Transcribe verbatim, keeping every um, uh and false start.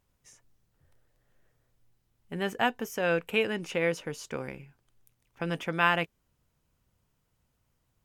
In this episode, Caitlin shares her story from the traumatic